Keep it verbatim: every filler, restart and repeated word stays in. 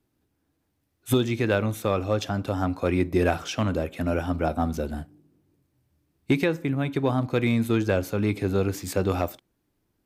زوجی که در اون سالها چند تا همکاری درخشان رو در کنار هم رقم زدن. یکی از فیلم‌هایی که با همکاری این زوج در سال هزار و سیصد و هفتاد